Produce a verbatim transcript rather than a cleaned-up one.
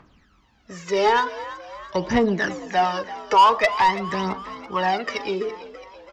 There opened the door and went in.